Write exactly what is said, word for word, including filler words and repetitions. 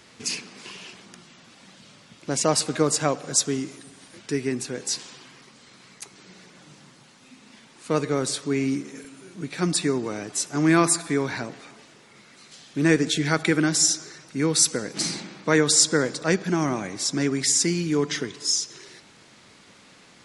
Let's ask for God's help as we dig into it. Father God, we we come to your words and we ask for your help. We know that you have given us your Spirit. By your Spirit, open our eyes. May we see your truths.